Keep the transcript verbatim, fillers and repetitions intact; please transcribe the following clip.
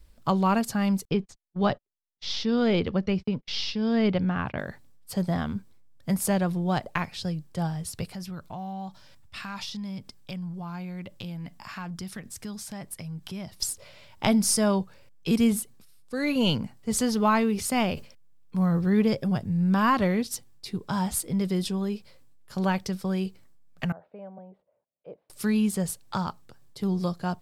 a lot of times it's what should, what they think should matter to them instead of what actually does, because we're all passionate and wired and have different skill sets and gifts. And so it is freeing. This is why we say we're rooted in what matters to us individually, collectively, and our families. It frees us up to look up